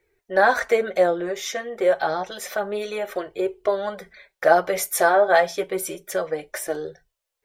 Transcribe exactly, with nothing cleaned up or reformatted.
Nach dem Erlöschen der Adelsfamilie von Epont gab es zahlreiche Besitzerwechsel.